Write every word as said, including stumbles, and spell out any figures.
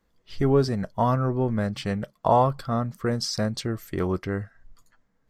He was an honorable mention All-Conference center fielder.